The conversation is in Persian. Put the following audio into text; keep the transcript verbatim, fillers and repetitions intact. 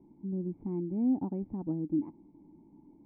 نویسنده آقای صباح الدین است.